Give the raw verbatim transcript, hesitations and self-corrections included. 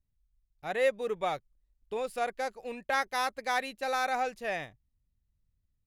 अरे बुड़बक, तों सड़कक उनटा कात गाड़ी चला रहल छेँ।